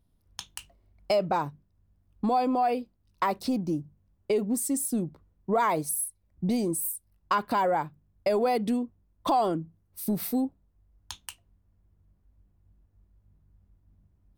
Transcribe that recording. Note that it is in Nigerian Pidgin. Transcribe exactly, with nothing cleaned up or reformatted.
eba, moi moi, akidi, egusi soup, rice, beans, akara, ewedu, corn, fufu.